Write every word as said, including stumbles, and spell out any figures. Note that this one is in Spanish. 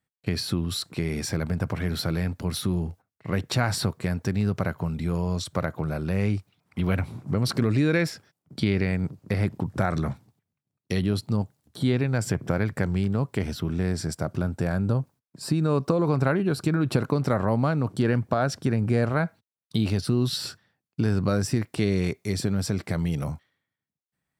Jesús que se lamenta por Jerusalén, por su rechazo que han tenido para con Dios, para con la ley. Y bueno, vemos que los líderes quieren ejecutarlo. Ellos no quieren aceptar el camino que Jesús les está planteando, sino todo lo contrario. Ellos quieren luchar contra Roma, no quieren paz, quieren guerra. Y Jesús les va a decir que ese no es el camino.